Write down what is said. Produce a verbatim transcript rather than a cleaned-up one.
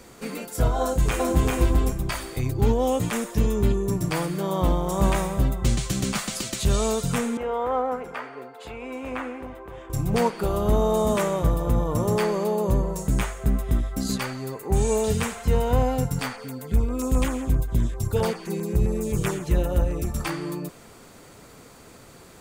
এই okutu mono Chokunyo ilanchi moko Soyo uolita tikulu Katu